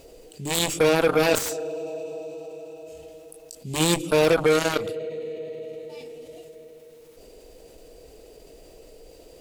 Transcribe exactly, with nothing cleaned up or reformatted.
B for bus. B for bird.